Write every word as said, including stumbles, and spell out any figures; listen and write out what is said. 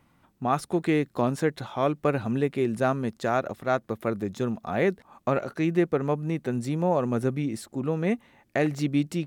Moscow के एक concert hall पर हमले के इल्ज़ाम में चार अफराद पर फर्द जुर्म आयद और अक़ीदे पर मबनी तंजीमों और मजहबी स्कूलों में एल जी बी टी